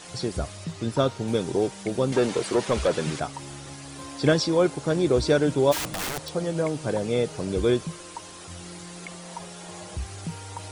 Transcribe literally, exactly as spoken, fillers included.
사실상 군사 동맹으로 복원된 것으로 평가됩니다. 지난 시월 북한이 러시아를 도와 천여 명 가량의 병력을